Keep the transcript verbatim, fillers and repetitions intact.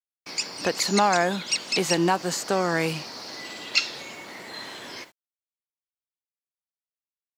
But tomorrow is another story.